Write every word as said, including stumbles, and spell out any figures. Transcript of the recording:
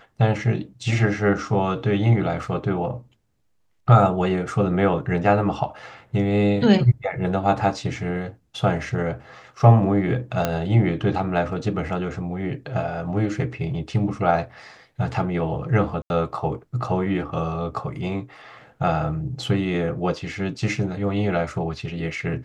但是即使是说对英语来说，对我啊，我也说的没有人家那么好，因为瑞对，典人的话，他其实算是双母语，呃，英语对他们来说基本上就是母语，呃，母语水平，你听不出来，呃，他们有任何的口口语和口音，嗯、所以我其实即使呢用英语来说，我其实也是